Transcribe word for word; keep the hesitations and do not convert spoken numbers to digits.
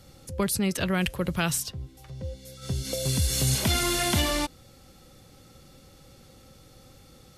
Sports news at around quarter past.